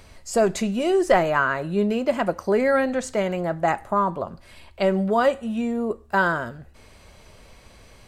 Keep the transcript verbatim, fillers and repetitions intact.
So to use A I, you need to have a clear understanding of that problem and what you um,